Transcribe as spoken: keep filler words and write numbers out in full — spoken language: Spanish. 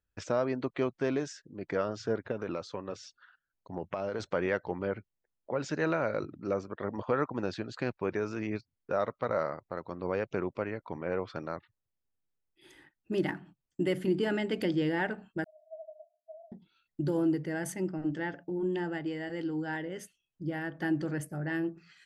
Estaba viendo qué hoteles me quedaban cerca de las zonas como padres para ir a comer. ¿Cuál sería la, las re- mejores recomendaciones que me podrías ir, dar para, para cuando vaya a Perú para ir a comer o cenar? Mira, definitivamente que al llegar, va- donde te vas a encontrar una variedad de lugares, ya tanto restaurante